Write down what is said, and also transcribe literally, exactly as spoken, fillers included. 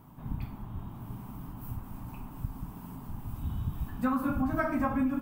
जब उसमें पूछा था कि जब बिंदु